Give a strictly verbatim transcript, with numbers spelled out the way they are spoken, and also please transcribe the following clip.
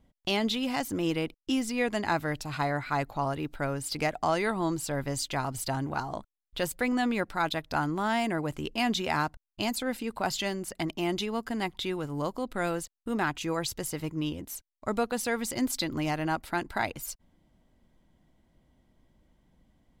Angie has made it easier than ever to hire high-quality pros to get all your home service jobs done well. Just bring them your project online or with the Angie app, answer a few questions, and Angie will connect you with local pros who match your specific needs. Or book a service instantly at an upfront price.